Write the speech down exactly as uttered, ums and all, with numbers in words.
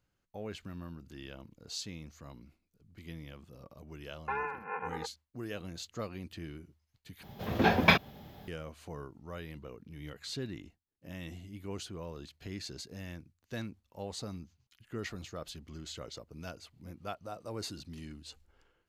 always remember the um, scene from the beginning of the, a Woody Allen movie where he's, Woody Allen is struggling to to yeah, for writing about New York City, and he goes through all these paces, and then all of a sudden Gershwin's Rhapsody Blues starts up, and that's when that, that that was his muse.